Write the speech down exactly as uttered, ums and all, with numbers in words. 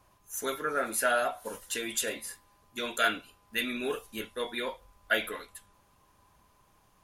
Fue protagonizada por Chevy Chase, John Candy, Demi Moore y el propio Aykroyd.